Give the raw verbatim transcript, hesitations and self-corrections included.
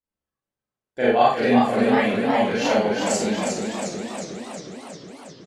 They walked in from the rain on the shoulder.